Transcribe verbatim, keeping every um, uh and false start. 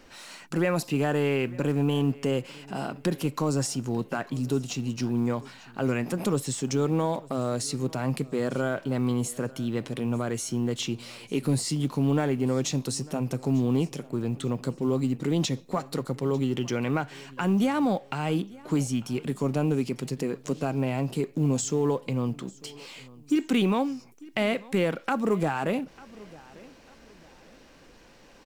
Proviamo a spiegare brevemente uh, per che cosa si vota il dodici di giugno. Allora, intanto lo stesso giorno uh, si vota anche per le amministrative, per rinnovare sindaci e consigli comunali di novecentosettanta comuni, tra cui ventuno capoluoghi di provincia e quattro capoluoghi di regione. Ma andiamo ai quesiti, ricordandovi che potete votarne anche uno solo e non tutti. Il primo è per abrogare